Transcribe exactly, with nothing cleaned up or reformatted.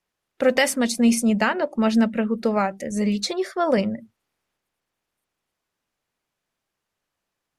Проте смачний сніданок можна приготувати за лічені хвилини.